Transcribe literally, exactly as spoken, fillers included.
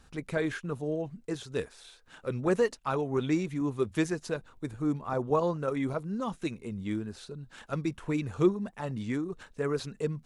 application of all is this, and with it I will relieve you of a visitor with whom I well know you have nothing in unison, and between whom and you there is an impossibility